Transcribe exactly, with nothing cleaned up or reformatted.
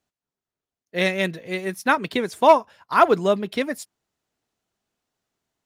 And, and it's not McKivitz' fault. I would love McKivitz